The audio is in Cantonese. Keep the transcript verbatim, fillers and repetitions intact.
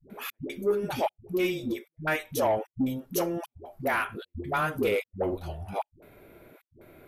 喺觀塘基業街撞見中學隔離班嘅舊同學